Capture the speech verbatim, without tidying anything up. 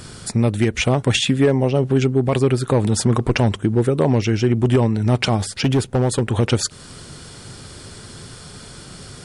Nadwieprza, właściwie można by powiedzieć, że był bardzo ryzykowny od samego początku i było wiadomo, że jeżeli Budyonny na czas przyjdzie z pomocą Tuchaczewskiego,